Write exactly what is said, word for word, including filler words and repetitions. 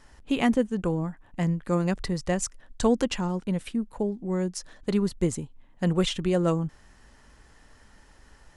He entered the door, and, going up to his desk, told the child in a few cold words that he was busy, and wished to be alone.